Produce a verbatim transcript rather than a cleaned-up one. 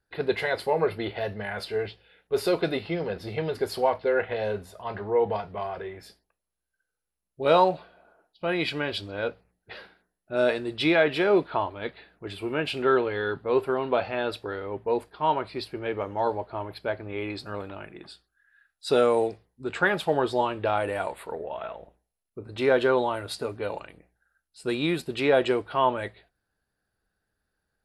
could the Transformers be headmasters, but so could the humans. The humans could swap their heads onto robot bodies. Well, it's funny you should mention that. Uh, in the G I Joe comic, which as we mentioned earlier, both are owned by Hasbro. Both comics used to be made by Marvel Comics back in the eighties and early nineties. So the Transformers line died out for a while, but the G I Joe line was still going. So they used the G I Joe comic